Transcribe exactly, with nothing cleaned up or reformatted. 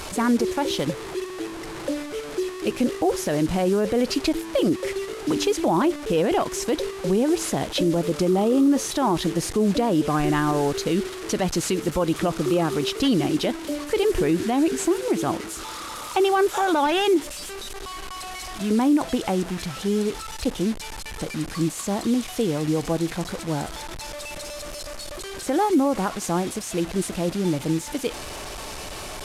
and depression. It can also impair your ability to think, which is why, here at Oxford, we're researching whether delaying the start of the school day by an hour or two to better suit the body clock of the average teenager could improve their exam results. Anyone for a lie-in? You may not be able to hear it ticking, but you can certainly feel your body clock at work. To learn more about the science of sleep and circadian rhythms, visit